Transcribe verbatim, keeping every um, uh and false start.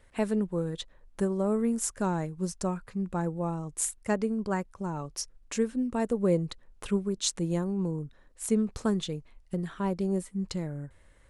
Heavenward, the lowering sky was darkened by wild, scudding black clouds, driven by the wind, through which the young moon seemed plunging and hiding us in terror.